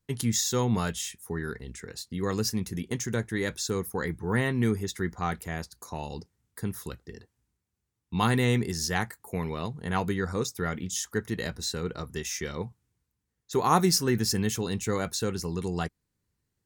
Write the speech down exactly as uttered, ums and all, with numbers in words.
Thank you so much for your interest. You are listening to the introductory episode for a brand new history podcast called Conflicted. My name is Zach Cornwell, and I'll be your host throughout each scripted episode of this show. So obviously this initial intro episode is a little like